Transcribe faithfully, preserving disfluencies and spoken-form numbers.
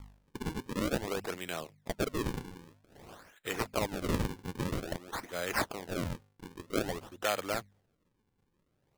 hemos determinado. Es esta la música es cómo disfrutarla